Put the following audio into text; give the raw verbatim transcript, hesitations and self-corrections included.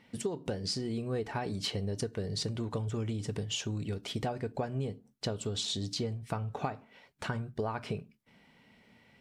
作本是因为他以前的这本《深度工作力》这本书有提到一个观念，叫做时间方块 time blocking。